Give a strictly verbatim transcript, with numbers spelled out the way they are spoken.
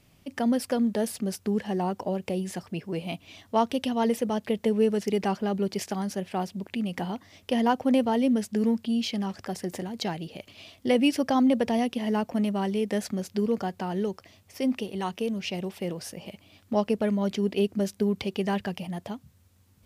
कम अज़ कम दस मजदूर हलाक और कई ज़ख्मी हुए हैं। वाक़े के हवाले से बात करते हुए वज़ीर दाखिला बलूचिस्तान सरफराज बुगटी ने कहा कि हलाक होने वाले मजदूरों की शनाख्त का सिलसिला जारी है। लवीज़ हुकाम ने बताया कि हलाक होने वाले दस मजदूरों का ताल्लुक सिंध के इलाके नौशहरो फेरोज से है। मौके पर मौजूद एक मजदूर ठेकेदार का कहना था,